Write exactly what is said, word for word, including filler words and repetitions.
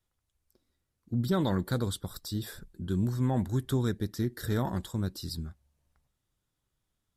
Ou bien dans le cadre sportif, de mouvements brutaux répétés créant un traumatisme.